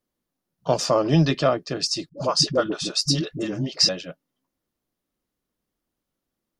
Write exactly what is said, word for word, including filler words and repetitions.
Enfin, l'une des caractéristiques principales de ce style est le mixage.